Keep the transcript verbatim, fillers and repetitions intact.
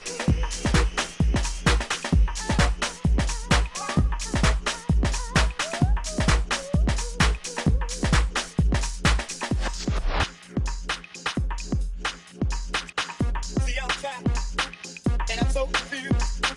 See, I'm trapped, and I'm so confused.